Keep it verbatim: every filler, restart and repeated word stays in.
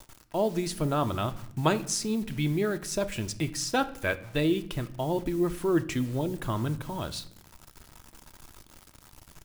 All these phenomena might seem to be mere exceptions, except that they can all be referred to one common cause.